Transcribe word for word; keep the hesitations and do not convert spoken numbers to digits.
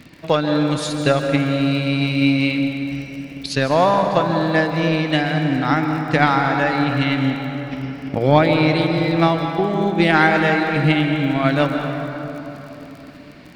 المستقيم صراط الذين أنعمت عليهم غير المغضوب عليهم ولا الضالين.